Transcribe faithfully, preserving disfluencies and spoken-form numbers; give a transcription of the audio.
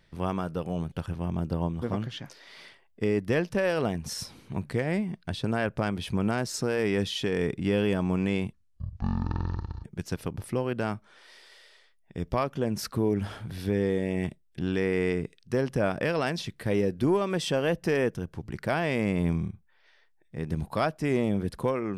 חברה מהדרום, אתה חברה מהדרום, נכון? בבקשה. דלתא איירליינס, אוקיי? השנה היא אלפיים שמונה עשרה, יש ירי המוני בית ספר בפלורידה, פארקלנד סקול, ולדלתא איירליינס, שכידוע משרתת רפובליקאים, דמוקרטים, ואת כל